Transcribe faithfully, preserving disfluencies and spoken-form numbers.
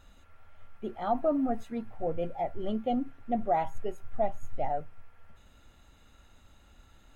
The album was recorded at Lincoln, Nebraska's Presto.